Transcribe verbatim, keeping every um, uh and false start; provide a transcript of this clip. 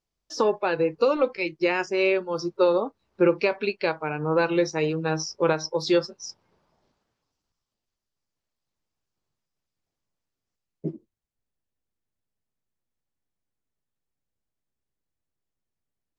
sopa de todo lo que ya hacemos y todo, pero ¿qué aplica para no darles ahí unas horas ociosas?